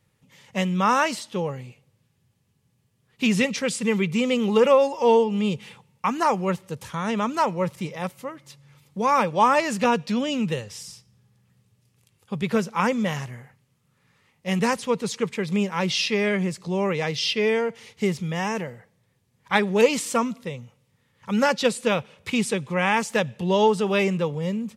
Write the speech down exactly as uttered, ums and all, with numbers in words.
and my story. He's interested in redeeming little old me. I'm not worth the time. I'm not worth the effort. Why? Why is God doing this? Well, because I matter. And that's what the scriptures mean. I share his glory. I share his matter. I weigh something. I'm not just a piece of grass that blows away in the wind.